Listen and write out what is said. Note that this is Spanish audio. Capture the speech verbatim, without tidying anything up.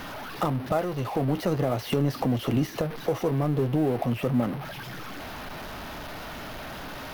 Amparo dejó muchas grabaciones como solista o formando dúo con su hermano.